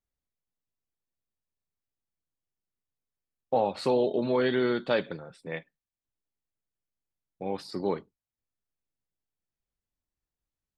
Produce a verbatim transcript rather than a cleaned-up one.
ああ、そう思えるタイプなんですね。おー、すごい。